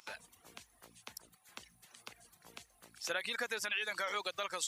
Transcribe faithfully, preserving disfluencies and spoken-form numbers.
saraakiil ka tirsan ciidanka xoogga dalka